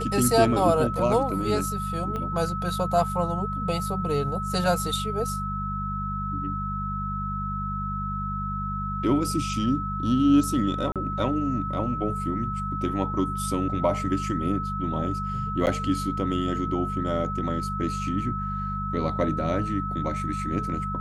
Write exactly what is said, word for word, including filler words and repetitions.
que tem Esse é a tema do Nora. Eu conclave não vi também, né? esse Muito filme, bom. mas o pessoal tava falando muito bem sobre ele, né? Você já assistiu esse? Uhum. Eu assisti e, assim, é um, é um, é um bom filme. Tipo, teve uma produção com baixo investimento e tudo mais. E eu acho que isso também ajudou o filme a ter mais prestígio pela qualidade, com baixo investimento, né? Tipo,